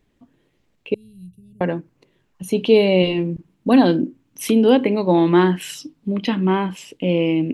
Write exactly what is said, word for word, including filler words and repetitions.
Qué bárbaro. Así que, bueno, sin duda tengo como más muchas más, eh,